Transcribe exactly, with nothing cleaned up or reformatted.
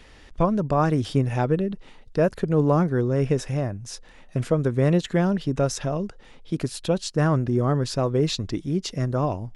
Upon the body he inhabited, death could no longer lay his hands, and from the vantage ground he thus held, he could stretch down the arm of salvation to each and all.